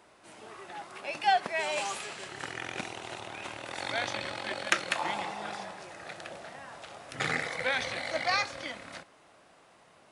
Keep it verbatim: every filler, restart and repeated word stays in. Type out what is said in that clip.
There you go, Grace. Sebastian, you pay attention to Genie. Sebastian. Sebastian.